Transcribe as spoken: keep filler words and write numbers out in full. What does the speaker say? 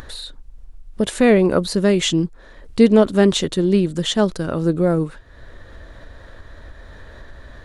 but fearing observation, did not venture to leave the shelter of the grove.